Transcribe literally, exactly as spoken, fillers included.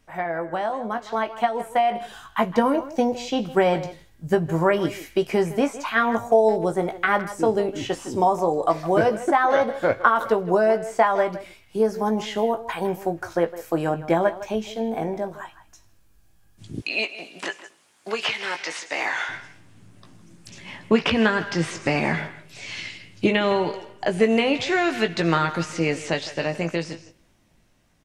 her, well, much like Kel said, I don't think she'd read the brief, because this town hall was an absolute schmozzle of word salad after word salad. Here's one short, painful clip for your delectation and delight. We cannot despair. We cannot despair. You know, the nature of a democracy is such that I think there's a